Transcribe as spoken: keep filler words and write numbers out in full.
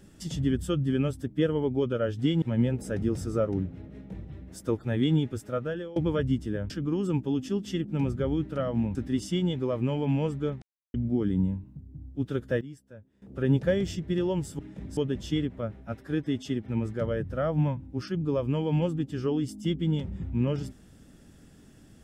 тысяча девятьсот девяносто первого года рождения, в момент садился за руль. В столкновении пострадали оба водителя. Грузом получил черепно-мозговую травму, сотрясение головного мозга и голени. У тракториста проникающий перелом свода черепа, открытая черепно-мозговая травма, ушиб головного мозга тяжелой степени, множество